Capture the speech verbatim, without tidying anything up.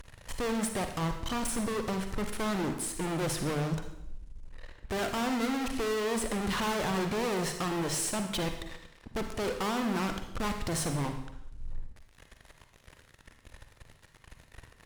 things that are possible of performance in this world. There are many theories and high ideas on this subject, but they are not practicable.